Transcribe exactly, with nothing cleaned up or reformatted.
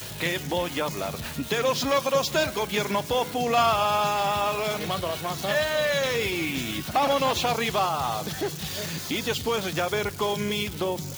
Que voy a hablar de los logros del gobierno popular. Animando las masas. ¡Ey! ¡Vámonos arriba! Y después de haber comido